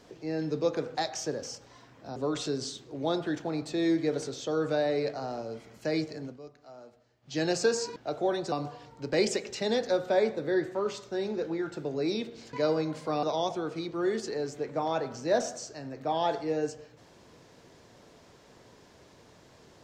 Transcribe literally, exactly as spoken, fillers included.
in the book of Exodus. Uh, verses one through twenty-two give us a survey of faith in the book of Genesis. According to um, the basic tenet of faith, the very first thing that we are to believe, going from the author of Hebrews, is that God exists and that God is